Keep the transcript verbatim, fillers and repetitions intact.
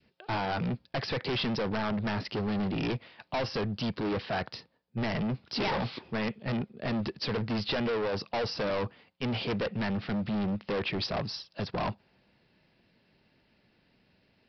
um, expectations around masculinity also deeply affect men too, yes. right? And and sort of these gender roles also inhibit men from being their true selves as well.